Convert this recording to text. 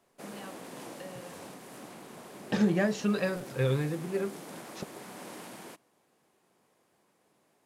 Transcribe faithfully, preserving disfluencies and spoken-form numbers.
Yani şunu evet e, önerebilirim.